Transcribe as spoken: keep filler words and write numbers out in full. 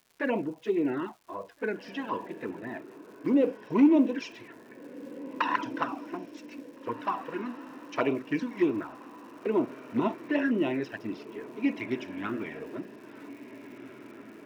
특별한 목적이나 어, 특별한 주제가 없기 때문에 눈에 보이는 대로 슈팅해요. 아 좋다 그러면 슈팅, 좋다 그러면 촬영을 계속 이어나가. 그러면 막대한 양의 사진을 시켜요. 이게 되게 중요한 거예요, 여러분.